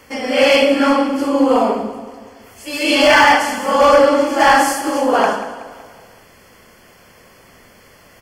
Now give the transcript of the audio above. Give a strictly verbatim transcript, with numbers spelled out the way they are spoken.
regnum tuum, fiat voluntas tua,